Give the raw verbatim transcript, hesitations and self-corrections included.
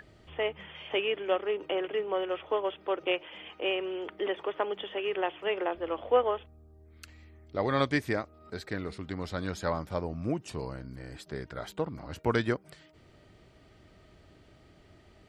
seguir los, el ritmo de los juegos porque eh, les cuesta mucho seguir las reglas de los juegos. La buena noticia es que en los últimos años se ha avanzado mucho en este trastorno. Es por ello